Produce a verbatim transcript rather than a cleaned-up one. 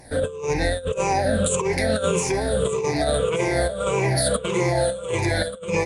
Сколько